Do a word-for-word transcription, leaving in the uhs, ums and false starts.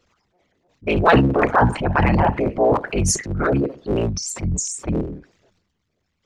De igual importancia para la debug es Project Instance Theme.